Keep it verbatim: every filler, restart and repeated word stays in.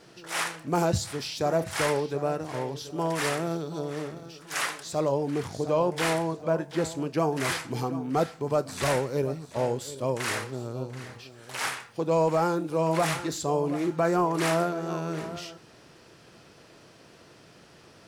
مست و شرف داده بر آسمانش. سلام خدا باد بر جسم و جانش، محمد بود زائر آستانش. خداوند را وحی ثانی بیانش،